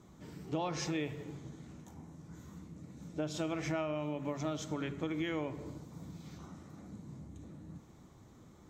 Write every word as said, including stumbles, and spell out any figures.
došli da savršavamo božansku liturgiju